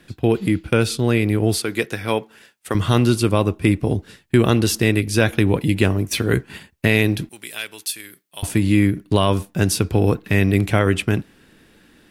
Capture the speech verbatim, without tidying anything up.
support you personally, and you also get the help from hundreds of other people who understand exactly what you're going through and will be able to offer you love and support and encouragement.